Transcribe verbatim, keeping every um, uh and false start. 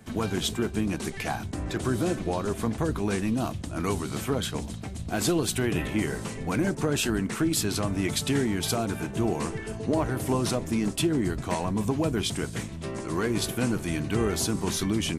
weather stripping at the cap to prevent water from percolating up and over the threshold. As illustrated here, when air pressure increases on the exterior side of the door, water flows up the interior column of the weather stripping. The raised fin of the Endura Simple Solution